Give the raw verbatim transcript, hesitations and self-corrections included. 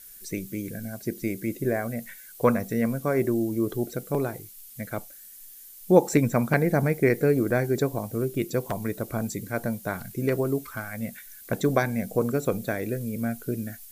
สี่ปีแล้วนะครับสิบสี่ปีที่แล้วเนี่ยคนอาจจะยังไม่ค่อยดู YouTube สักเท่าไหร่นะครับพวกสิ่งสำคัญที่ทำให้ครีเอเตอร์อยู่ได้คือเจ้าของธุรกิจเจ้าของผลิตภัณฑ์สินค้าต่างๆที่เรียกว่าลูกค้าเนี่ยปัจจุบันเนี่ยคนก็สนใจเรื่องนี้มากขึ้นนะ